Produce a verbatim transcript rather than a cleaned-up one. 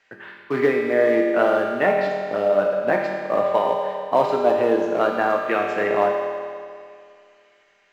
who's getting married uh, next uh, next uh, fall. Also met his uh, now fiance on